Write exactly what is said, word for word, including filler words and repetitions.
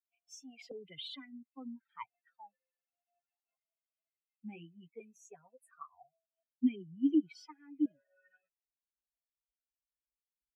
吸收着山风海涛。每一根小草，每一粒沙粒，